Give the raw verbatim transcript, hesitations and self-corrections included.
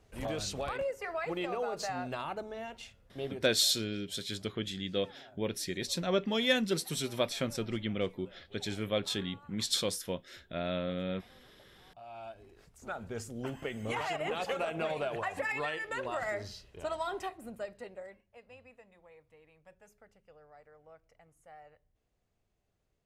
You just swipe. When you know it's not a match, maybe też y, przecież dochodzili do World Series, czy nawet moi Angels, którzy w dwa tysiące drugim roku przecież wywalczyli mistrzostwo. E... It's not this looping motion. Yeah, not that I know that one. I'm trying right? to remember. Glasses. It's been a long time since I've Tindered. It may be the new way of dating, but this particular writer looked and said,